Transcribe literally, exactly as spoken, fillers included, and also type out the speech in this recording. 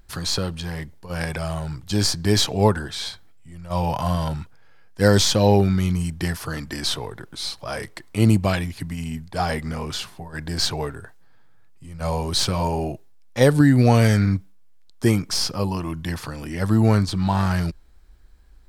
different subject, but um, just disorders. You know, um, there are so many different disorders. Like anybody could be diagnosed for a disorder. You know, so everyone thinks a little differently. Everyone's mind